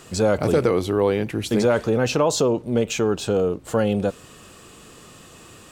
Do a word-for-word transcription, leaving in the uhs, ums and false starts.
Exactly. I thought that was really interesting. Exactly, and I should also make sure to frame that